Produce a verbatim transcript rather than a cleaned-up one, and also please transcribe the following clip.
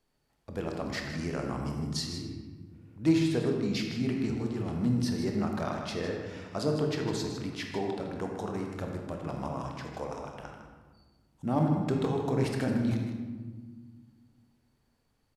A byla tam škvíra na minci. Když se do té škvírky hodila mince jedna káče a zatočilo se kličkou, tak do korejtka vypadla malá čokoláda. Nám do toho korejtka nikdy